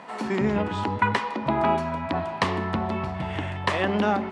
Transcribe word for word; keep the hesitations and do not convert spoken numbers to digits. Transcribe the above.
feels, and I